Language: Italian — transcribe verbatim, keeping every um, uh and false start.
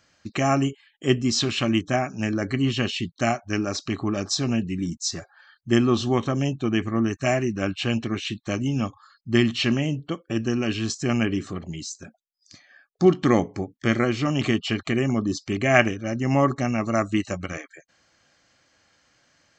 musicali e di socialità nella grigia città della speculazione edilizia, dello svuotamento dei proletari dal centro cittadino del cemento e della gestione riformista. Purtroppo, per ragioni che cercheremo di spiegare, Radio Morgan avrà vita breve.